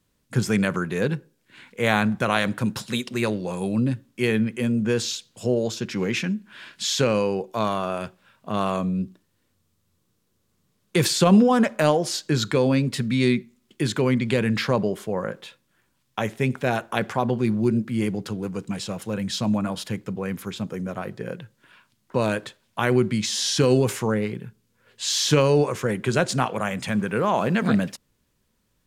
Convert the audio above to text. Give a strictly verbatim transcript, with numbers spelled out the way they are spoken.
because they never did, and that I am completely alone in in this whole situation. So uh, um, if someone else is going to be is going to get in trouble for it, I think that I probably wouldn't be able to live with myself letting someone else take the blame for something that I did. But I would be so afraid, so afraid, because that's not what I intended at all. I never right. meant to